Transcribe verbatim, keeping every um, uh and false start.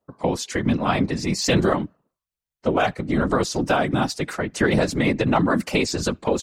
for post-treatment Lyme disease syndrome. The lack of universal diagnostic criteria has made the number of cases of post